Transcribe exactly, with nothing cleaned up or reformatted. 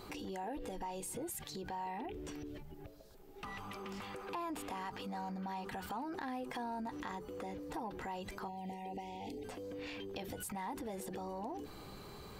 your device's keyboard and tapping on the microphone icon at the top right corner of it. If it's not visible,